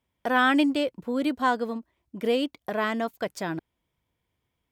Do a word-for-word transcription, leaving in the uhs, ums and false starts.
റാണിന്റെ ഭൂരിഭാഗവും great Rann of കച്ചാണ്.